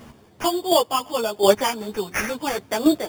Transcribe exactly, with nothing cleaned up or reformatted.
通过包括了国家民主基金会等等